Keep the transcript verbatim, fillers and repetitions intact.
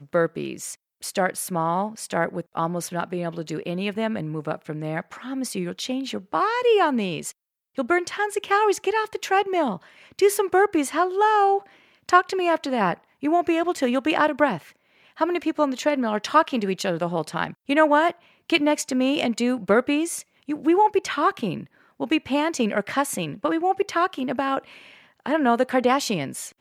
burpees. Start small, start with almost not being able to do any of them and move up from there. I promise you, you'll change your body on these. You'll burn tons of calories. Get off the treadmill. Do some burpees. Hello. Talk to me after that. You won't be able to. You'll be out of breath. How many people on the treadmill are talking to each other the whole time? You know what? Get next to me and do burpees. You, we won't be talking. We'll be panting or cussing, but we won't be talking about, I don't know, the Kardashians.